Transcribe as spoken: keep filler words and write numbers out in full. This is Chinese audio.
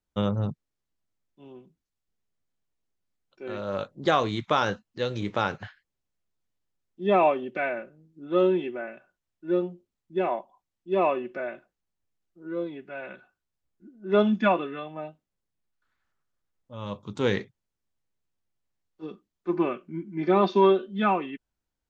嗯嗯，对，呃，要一半扔一半，要一半扔一半，扔要要一半扔一半，扔掉的扔吗？呃，不对，呃，不不，你你刚刚说要一。